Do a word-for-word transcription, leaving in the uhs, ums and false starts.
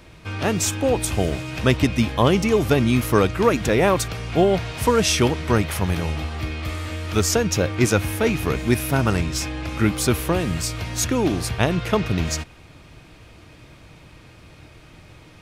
And Sports Hall make it the ideal venue for a great day out or for a short break from it all. The centre is a favourite with families, groups of friends, schools and companies